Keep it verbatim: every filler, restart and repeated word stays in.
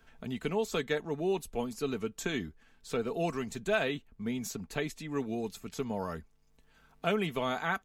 And you can also get rewards points delivered too, so that ordering today means some tasty rewards for tomorrow. Only via app